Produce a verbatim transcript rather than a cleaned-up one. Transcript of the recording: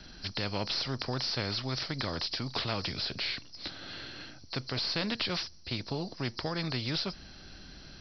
The DevOps report says with regards to cloud usage, the percentage of people reporting the use of